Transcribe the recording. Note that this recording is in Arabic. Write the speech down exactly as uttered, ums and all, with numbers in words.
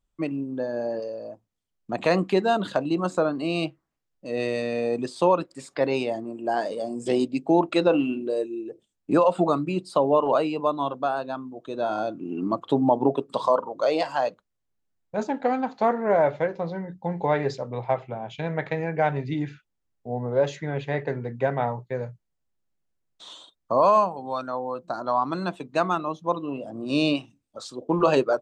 نعمل آه، مكان كده نخليه مثلا ايه، آه، للصور التذكارية يعني الع- يعني زي ديكور كده ال- ال- يقفوا جنبيه يتصوروا اي بانر بقى جنبه كده مكتوب مبروك التخرج اي حاجة. لازم كمان نختار فريق تنظيم يكون كويس قبل الحفلة عشان المكان يرجع نضيف ومبقاش فيه مشاكل للجامعة وكده. اه هو لو تع- لو عملنا في الجامعة نعوز برضو يعني ايه، اصل كله هيبقى